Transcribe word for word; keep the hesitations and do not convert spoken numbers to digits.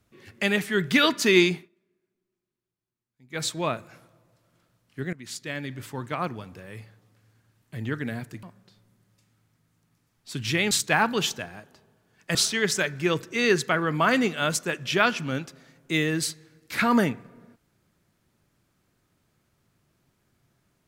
And if you're guilty, guess what? You're going to be standing before God one day, and you're going to have to count. So James established that, and how serious that guilt is by reminding us that judgment is coming.